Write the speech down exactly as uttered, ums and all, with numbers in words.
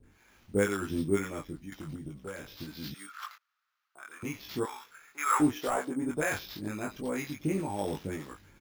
Better isn't good enough if you could be the best as his youth. And he strove, he would always strive to be the best, and that's why he became a Hall of Famer.